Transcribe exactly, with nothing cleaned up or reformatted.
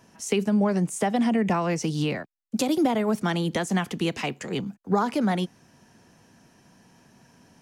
save them more than seven hundred dollars a year. Getting better with money doesn't have to be a pipe dream. Rocket Money